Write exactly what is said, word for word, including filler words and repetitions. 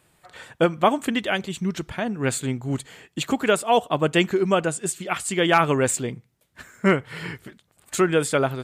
Ähm, warum findet ihr eigentlich New Japan Wrestling gut? Ich gucke das auch, aber denke immer, das ist wie achtziger Jahre Wrestling. Entschuldigung, dass ich da lache.